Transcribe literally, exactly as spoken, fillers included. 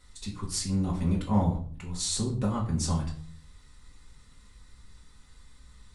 She could see nothing at all. It was so dark inside.